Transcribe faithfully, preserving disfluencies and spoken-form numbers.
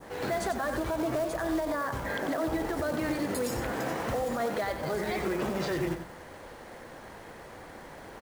Nasa Baguio kami guys, ang lala. Na-on yun to Baguio really quick. Oh my God. Oh, really quick, hindi siya